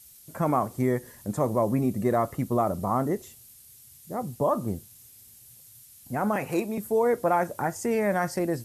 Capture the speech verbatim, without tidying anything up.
come out here and talk about we need to get our people out of bondage. Y'all bugging. Y'all might hate me for it, but I, I sit here and I say this